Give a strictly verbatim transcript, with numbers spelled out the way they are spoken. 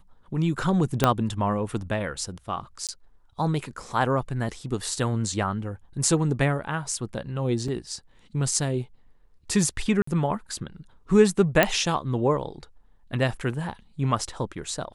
When you come with Dobbin tomorrow for the bear, said the fox, I'll make a clatter up in that heap of stones yonder, and so when the bear asks what that noise is, you must say, 'Tis Peter the marksman, who is the best shot in the world, and after that you must help yourself.